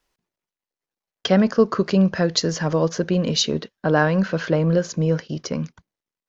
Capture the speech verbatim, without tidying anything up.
Chemical cooking pouches have also been issued, allowing for flameless meal heating.